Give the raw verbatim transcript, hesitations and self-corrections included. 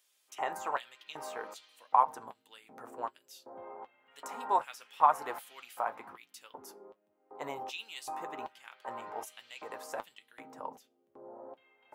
ten ceramic inserts for optimum blade performance. The table has a positive forty-five degree tilt. An ingenious pivoting cap enables a negative seven degree tilt.